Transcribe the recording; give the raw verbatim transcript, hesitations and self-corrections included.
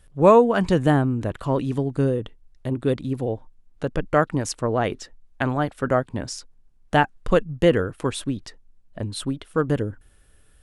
Woe unto them that call evil good, and good evil, that put darkness for light, and light for darkness, that put bitter for sweet, and sweet for bitter.